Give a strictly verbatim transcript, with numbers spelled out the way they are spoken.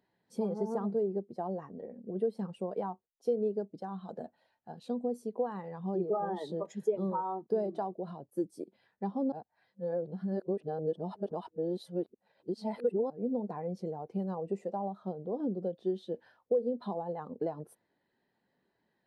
现在也是相对一个比较懒的人，哦、我就想说要建立一个比较好的呃生活习惯，然后也同时保持健康、嗯，对，嗯、照顾好自己。然后呢，呃，我觉得那时候不是是会，跟我运动达人一起聊天呢，我就学到了很多很多的知识。我已经跑完两两次。